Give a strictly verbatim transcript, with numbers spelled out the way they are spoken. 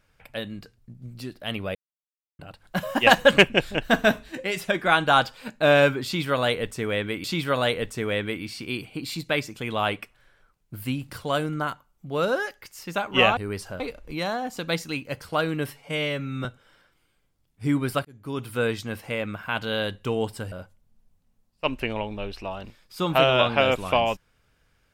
And just, anyway, Dad. Yeah. It's her granddad. Um, she's related to him. She's related to him. She, he, she's basically like the clone that worked. Is that right? Yeah. Who is her? Yeah. So basically, a clone of him, who was like a good version of him, had a daughter. Something along those lines. Something her, along her those lines. Father